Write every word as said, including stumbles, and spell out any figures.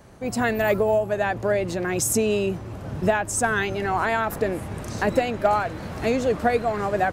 Every time that I go over that bridge and I see that sign, you know, I often, I thank God. I usually pray going over that